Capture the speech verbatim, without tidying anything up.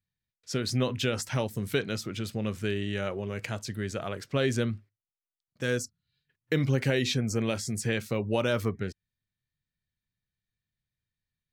So it's not just health and fitness, which is one of the uh, one of the categories that Alex plays in. There's implications and lessons here for whatever business.